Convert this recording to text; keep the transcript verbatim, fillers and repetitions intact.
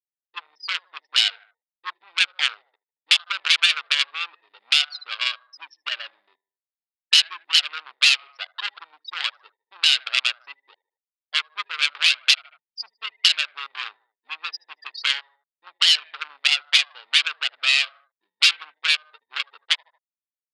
Édition spéciale, épisode onze. Martin Brodeur est en ville et le match sera jusqu'à la limite. David Vernon nous parle de sa contribution à cette finale dramatique. Ensuite, on a le droit à une partie typique canadien Blues. Les esprits se chauffent, Michael Bournival passe un mauvais quart d'heure, et Devin Coste doit se porter.